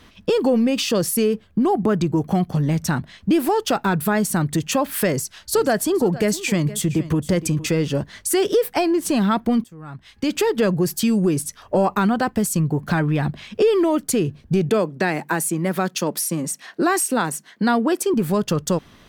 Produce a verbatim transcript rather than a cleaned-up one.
He go make sure say nobody go come collect am. The vulture advise am to chop first so that he go get strength to dey protect him treasure. Say if anything happen to am, the treasure go still waste or another person go carry am. He no tey the dog die as he never chop since. Last last, na wetin the vulture talk.